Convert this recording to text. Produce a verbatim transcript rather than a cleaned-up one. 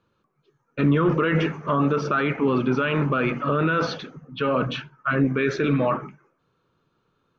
A new bridge on the site was designed by Ernest George and Basil Mott.